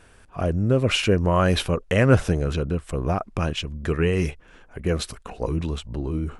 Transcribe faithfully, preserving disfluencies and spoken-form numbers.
I'd never strain my eyes for anything as I did for that patch of grey against the cloudless blue.